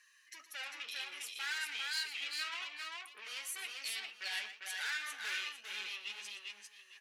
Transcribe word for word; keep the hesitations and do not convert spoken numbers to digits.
to tell me in Spanish, you know, listen and write down the meanings